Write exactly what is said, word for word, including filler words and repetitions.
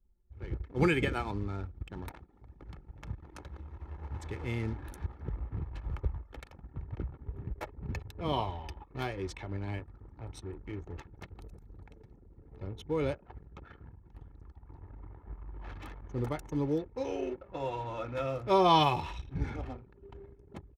There you go. I wanted to get that on uh, camera. Let's get in. Oh, that is coming out. Absolutely beautiful. Don't spoil it. From the back, from the wall. Oh, oh no. Oh.